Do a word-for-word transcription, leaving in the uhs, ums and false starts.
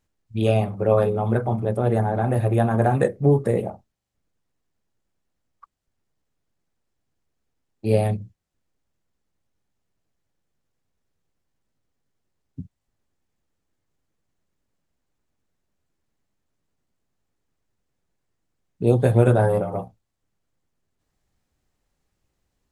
Bien, bro, el nombre completo de Ariana Grande es Ariana Grande Botella. Bien, digo que es verdadero, bro.